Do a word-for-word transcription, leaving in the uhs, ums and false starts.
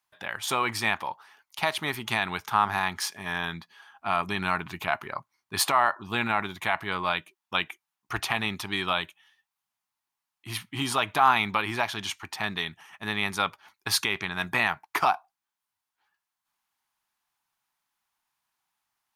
there. So example, Catch Me If You Can with Tom Hanks and uh, Leonardo DiCaprio. They start with Leonardo DiCaprio like like pretending to be like he's he's like dying, but he's actually just pretending, and then he ends up escaping, and then bam, cut.